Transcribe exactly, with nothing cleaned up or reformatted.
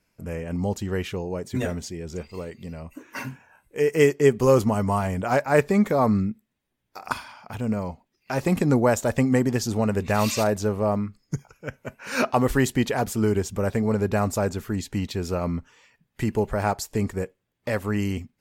they and multiracial white supremacy yeah. as if like, you know, it, it, it blows my mind. I, I think, um, I don't know. I think in the West, I think maybe this is one of the downsides of, um, I'm a free speech absolutist, but I think one of the downsides of free speech is, um, people perhaps think that every